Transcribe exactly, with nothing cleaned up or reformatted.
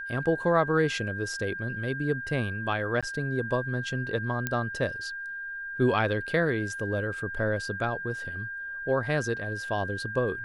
Ample corroboration of this statement may be obtained by arresting the above-mentioned Edmond Dantes, who either carries the letter for Paris about with him, or has it at his father's abode.